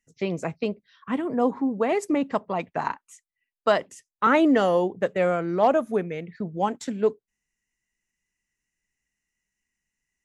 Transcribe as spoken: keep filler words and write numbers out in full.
things. I think, I don't know who wears makeup like that, but I know that there are a lot of women who want to look